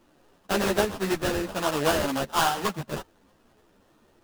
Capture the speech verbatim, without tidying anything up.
And then eventually you get it some other way, and I'm like, ah, look at this.